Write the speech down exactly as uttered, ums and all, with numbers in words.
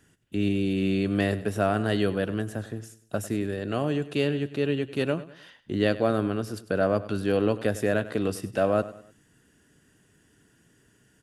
y me empezaban a llover mensajes así de, no, yo quiero, yo quiero, yo quiero. Y ya cuando menos esperaba, pues yo lo que hacía era que lo citaba